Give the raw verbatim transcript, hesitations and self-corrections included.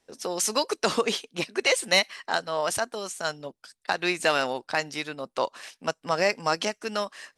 そう、すごく遠い、逆ですね。あの、佐藤さんの軽井沢を感じるのと、ま、真逆真逆の